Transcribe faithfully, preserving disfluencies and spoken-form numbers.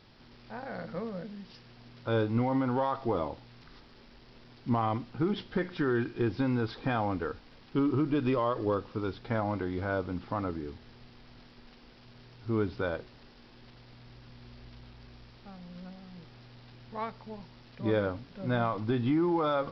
Oh, who is uh, Norman Rockwell. Mom, whose picture is in this calendar? Who, who did the artwork for this calendar you have in front of you? Who is that? Uh, Rockwell. Yeah. Now, did you uh,